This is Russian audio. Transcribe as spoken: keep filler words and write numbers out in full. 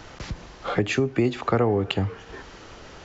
хочу петь в караоке